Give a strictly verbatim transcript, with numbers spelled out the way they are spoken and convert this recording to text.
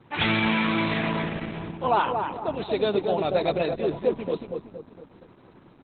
Olá, estamos chegando com o Navega Brasil.